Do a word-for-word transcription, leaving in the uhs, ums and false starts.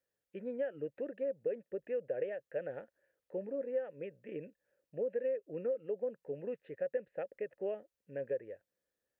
ᱤᱧ ᱤᱧᱟᱹᱜ ᱞᱩᱛᱩᱨ ᱜᱮ ᱵᱟᱹᱧ ᱯᱟᱹᱛᱭᱟᱹᱣ ᱫᱟᱲᱮᱭᱟᱜ ᱠᱟᱱᱟ ᱠᱩᱢᱲᱩ ᱨᱮᱭᱟᱜ ᱢᱤᱫ ᱫᱤᱱ ᱢᱩᱫᱽᱨᱮ ᱩᱱᱟᱹᱜ ᱞᱚᱜᱚᱱ ᱠᱩᱢᱲᱩ ᱪᱤᱠᱟᱹᱛᱮᱢ ᱥᱟᱵ ᱠᱮᱫ ᱠᱚᱣᱟ ᱱᱟᱜᱟᱨᱤᱭᱟᱹ?